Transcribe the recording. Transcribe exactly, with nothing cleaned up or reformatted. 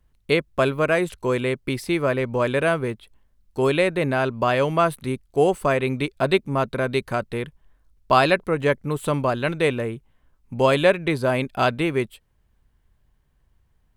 ਇਹ ਪਲਵਰਾਈਜ਼ਡ ਕੋਇਲੇ ਪੀਸੀ ਵਾਲੇ ਬੌਇਲਰਾਂ ਵਿੱਚ ਕੋਇਲੇ ਦੇ ਨਾਲ ਬਾਇਓਮਾਸ ਦੀ ਕੋ ਫਾਇਰਿੰਗ ਦੀ ਅਧਿਕ ਮਾਤਰਾ ਦੀ ਖਾਤਰ ਪਾਇਲਟ ਪ੍ਰੋਜੈਕਟ ਨੂੰ ਸੰਭਾਲਣ ਦੇ ਲਈ ਬੌਇਲਰ ਡਿਜ਼ਾਈਨ ਆਦਿ ਵਿੱਚ